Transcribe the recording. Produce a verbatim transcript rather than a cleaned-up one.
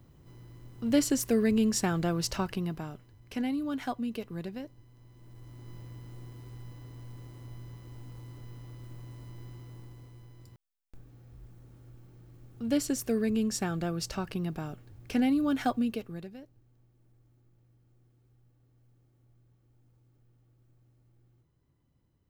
This is the ringing sound I was talking about. Can anyone help me get rid of it? This is the ringing sound I was talking about. Can anyone help me get rid of it?